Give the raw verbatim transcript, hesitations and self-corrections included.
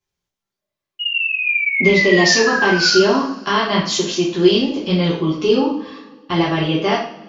Des de la seva aparició ha anat substituint en el cultiu a la varietat